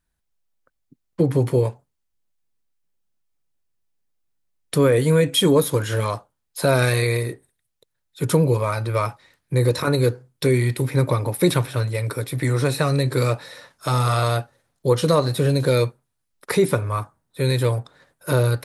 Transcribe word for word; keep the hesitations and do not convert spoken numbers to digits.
不不不，对，因为据我所知啊，在就中国吧，对吧？那个他那个对于毒品的管控非常非常严格。就比如说像那个呃，我知道的就是那个 K 粉嘛，就是那种。